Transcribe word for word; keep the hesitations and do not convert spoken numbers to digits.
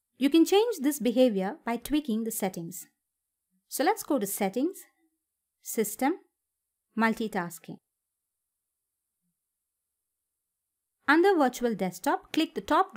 You can change this behavior by tweaking the settings. So let's go to Settings, System, Multitasking. Under Virtual Desktop, click the top